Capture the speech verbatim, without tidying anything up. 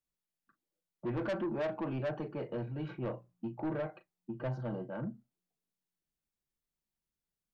Debekatu beharko lirateke erlijio ikurrak ikasgeletan?